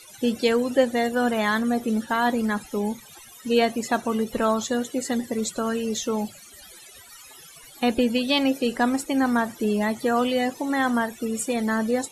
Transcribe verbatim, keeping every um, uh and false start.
δικαιούνται δε δωρεάν με την χάριν αυτού, δια της απολυτρώσεως της εν Χριστώ Ιησού. Επειδή γεννηθήκαμε στην αμαρτία και όλοι έχουμε αμαρτήσει ενάντια